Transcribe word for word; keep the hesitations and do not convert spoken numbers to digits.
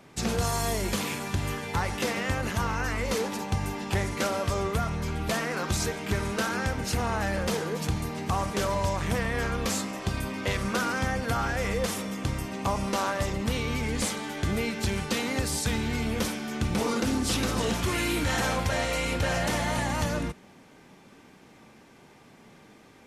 Like I can't hide, can't cover up that I'm sick and I'm tired of your hands in my life. On my knees, need to deceive. Wouldn't you agree now, baby?